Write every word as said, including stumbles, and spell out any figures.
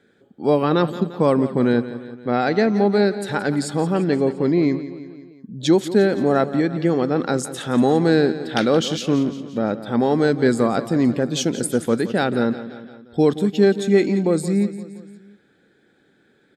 واقعا هم خوب کار میکنه و اگر ما به تعویض‌ها هم نگاه کنیم، جفت مربی‌ها دیگه اومدن از تمام تلاششون و تمام بضاعت نیمکتشون استفاده کردن. پورتو که توی این بازی